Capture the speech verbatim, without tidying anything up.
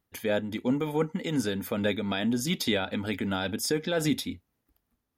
werden die unbewohnten Inseln von der Gemeinde Sitia im Regionalbezirk Laßiti.